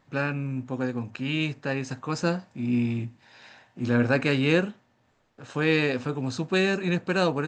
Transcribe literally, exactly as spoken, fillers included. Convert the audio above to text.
plan un poco de conquista y esas cosas. Y, y la verdad que ayer fue, fue como súper inesperado. Por